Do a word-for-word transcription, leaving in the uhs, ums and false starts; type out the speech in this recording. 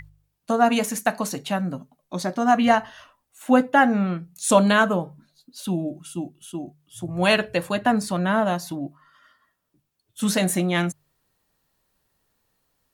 todavía se está cosechando. O sea, todavía fue tan sonado su, su, su, su muerte, fue tan sonada su, sus enseñanzas.